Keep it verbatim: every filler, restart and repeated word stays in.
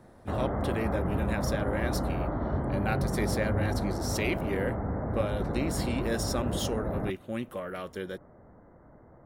We hope today that we didn't have Satoransky, and not to say Satoransky is a savior, but at least he is some sort of a point guard out there that